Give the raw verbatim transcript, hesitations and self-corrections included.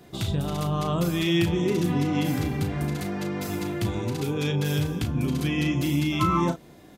ශාවිවිලි